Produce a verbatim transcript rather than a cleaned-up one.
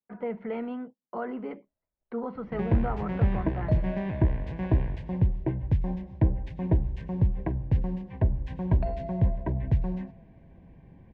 Por parte de Fleming, Olivet tuvo su segundo aborto espontáneo.